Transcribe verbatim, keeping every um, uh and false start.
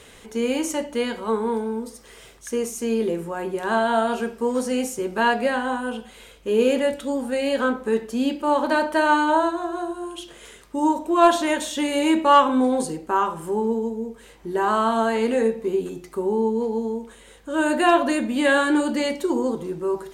Et cette errance, cesser les voyages, poser ses bagages, et de trouver un petit port d'attache. Pourquoi chercher par monts et par vaux, là est le pays de Caux. Regardez bien au détour du Bocteau.